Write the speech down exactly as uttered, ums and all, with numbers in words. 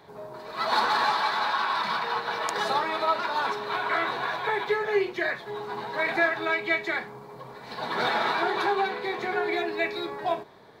Sorry about that. Get your knee, Jet. Wait there till I get you. Wait till I get you now, you little pup.